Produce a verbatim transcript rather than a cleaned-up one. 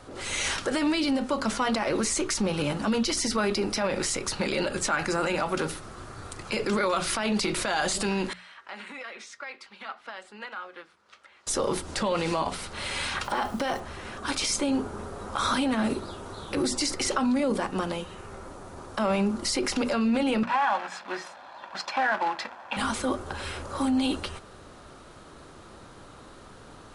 But then reading the book, I find out it was six million. I mean, just as well he didn't tell me it was six million at the time, because I think I would have hit the real, I fainted first, and, and it scraped me up first, and then I would have sort of torn him off. Uh, but I just think, oh, you know, it was just, it's unreal, that money. I mean, six mi- a million pounds was was terrible. To, you know, I thought, oh, Nick,